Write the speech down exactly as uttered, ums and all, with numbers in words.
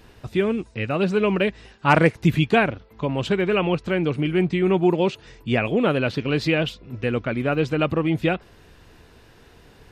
Edades del Hombre a rectificar como sede de la muestra en dos mil veintiuno Burgos y alguna de las iglesias de localidades de la provincia